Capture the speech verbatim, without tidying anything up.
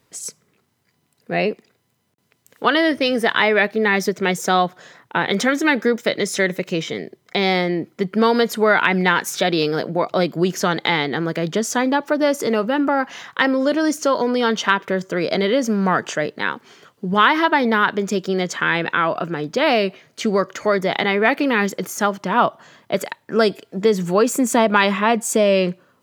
right? One of the things that I recognize with myself uh, in terms of my group fitness certification and the moments where I'm not studying, like like weeks on end, I'm like, I just signed up for this in November. I'm literally still only on chapter three, and it is March right now. Why have I not been taking the time out of my day to work towards it? And I recognize it's self-doubt. It's like this voice inside my head saying,